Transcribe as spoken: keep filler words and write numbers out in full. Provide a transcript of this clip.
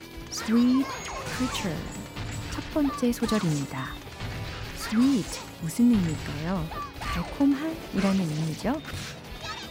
Sweet creature. 첫 번째 소절입니다. Sweet, 무슨 의미일까요? 달콤한 이라는 의미죠.